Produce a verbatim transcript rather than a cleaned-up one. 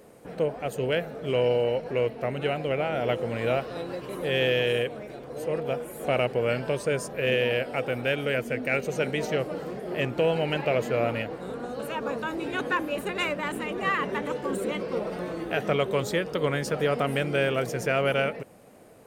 Esto, a su vez, lo, lo estamos llevando, ¿verdad?, a la comunidad eh, sorda para poder entonces eh, atenderlo y acercar esos servicios en todo momento a la ciudadanía. O sea, pues a estos niños también se les da señas hasta los conciertos. Hasta los conciertos, con una iniciativa también de la licenciada Vera.